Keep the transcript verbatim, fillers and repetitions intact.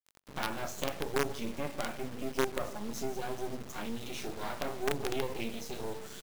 Karena set हो जिन्हें party की जो परफॉर्मेंसेज हैं वो फाइनल की शुरुआत है वो बढ़िया तरीके से हो